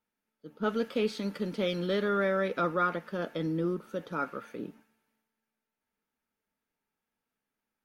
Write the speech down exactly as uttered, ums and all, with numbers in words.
The publication contained literary erotica and nude photography.